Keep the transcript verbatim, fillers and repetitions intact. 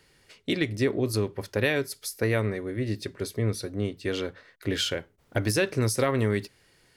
или где отзывы повторяются постоянно, и вы видите плюс-минус одни и те же клише. Обязательно сравнивайте